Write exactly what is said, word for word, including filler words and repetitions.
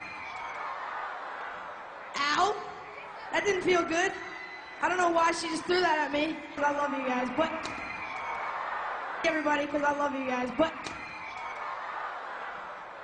Ow! That didn't feel good. I don't know why she just threw that at me. I love you guys, but... Everybody, because I love you guys, but...